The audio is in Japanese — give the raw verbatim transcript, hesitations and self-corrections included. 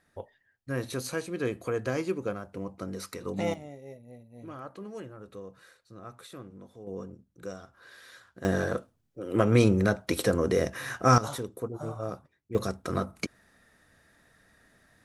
で、ちょっと最初見た時これ大丈夫かなって思ったんですけどええ、も、ええ、ええ、まあ、後の方になると、そのアクションの方が、えーまあ、メインになってきたので、ああ、ちょっあ、とこれはあ良かったなって